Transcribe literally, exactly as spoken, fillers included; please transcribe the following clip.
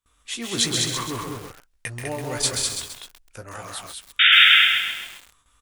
She was even crueler and more restless than her husband.